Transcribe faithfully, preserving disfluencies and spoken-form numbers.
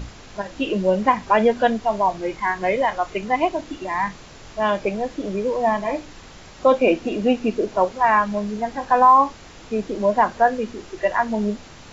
Và chị muốn giảm bao nhiêu cân trong vòng mấy tháng đấy là nó tính ra hết cho chị à. Là tính cho chị, ví dụ là đấy, cơ thể chị duy trì sự sống là một nghìn năm trăm calo, thì chị muốn giảm cân thì chị chỉ cần ăn một nghìn